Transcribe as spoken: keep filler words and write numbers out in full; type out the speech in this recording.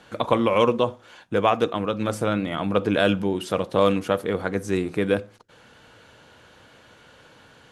اقل عرضة لبعض الامراض، مثلا يعني امراض القلب والسرطان ومش عارف ايه وحاجات زي كده.